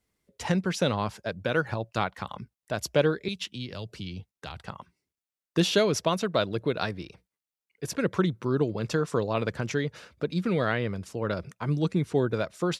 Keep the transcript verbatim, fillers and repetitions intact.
ten percent off at better help dot com. That's better help dot com. This show is sponsored by Liquid I V. It's been a pretty brutal winter for a lot of the country, but even where I am in Florida, I'm looking forward to that first